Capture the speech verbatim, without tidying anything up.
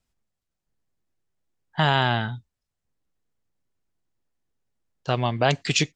Ha, tamam ben küçük